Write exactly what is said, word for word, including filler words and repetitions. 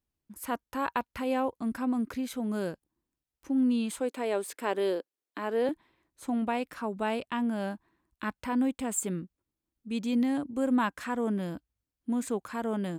सातथा आठथायाव ओंखाम ओंख्रि सङो, फुंनि सयथायाव सिखारो आरो संबाय खावबाय आङो आठथा नयथासिम, बिदिनो बोरमा खार'नो, मोसौ खार'नो।